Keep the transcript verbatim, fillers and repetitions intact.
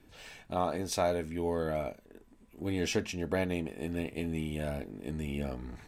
uh, inside of your uh, when you're searching your brand name in the in the uh, in the um,